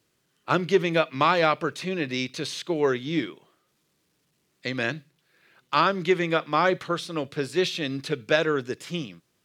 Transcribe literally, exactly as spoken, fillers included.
I'm giving up my opportunity to score you. Amen. I'm giving up my personal position to better the team.